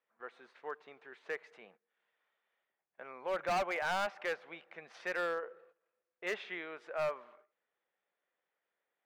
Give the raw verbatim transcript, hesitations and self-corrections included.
verses fourteen through sixteen. And Lord God, we ask as we consider issues of